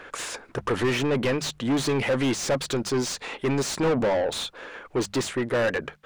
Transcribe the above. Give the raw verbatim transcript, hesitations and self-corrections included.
The provision against using heavy substances in the snowballs was disregarded.